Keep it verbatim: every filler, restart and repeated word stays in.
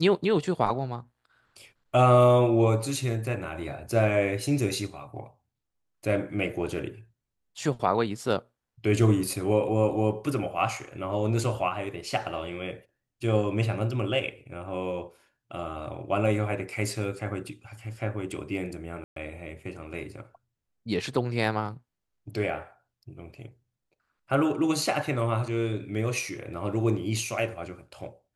你有你有去滑过吗？呃，我之前在哪里啊？在新泽西滑过，在美国这里。去滑过一次。对，就一次。我我我不怎么滑雪，然后那时候滑还有点吓到，因为就没想到这么累。然后呃，完了以后还得开车开回酒，还开开回酒店，怎么样的，还还非常累这样。也是冬天吗？对呀，冬天。它如果如果是夏天的话，它就没有雪，然后如果你一摔的话就很痛。